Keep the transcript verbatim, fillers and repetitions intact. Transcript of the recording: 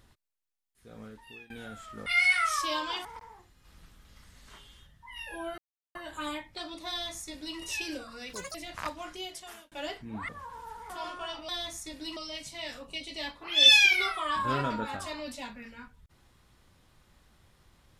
সে আমার কই নিয়ে আসলো সে আমার ওর আরেকটা বোধহয় সিবলিং ছিল লাইক যে খবর দিয়েছে ওর ব্যাপারে ফোন করে সিবলিং বলেছে ওকে যদি এখন রেস্কিউ না করা হয় বাঁচানো যাবে না